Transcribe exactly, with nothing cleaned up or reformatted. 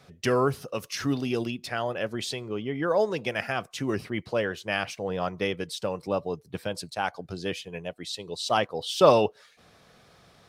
dearth of truly elite talent every single year, you're only going to have two or three players nationally on David Stone's level at the defensive tackle position in every single cycle. So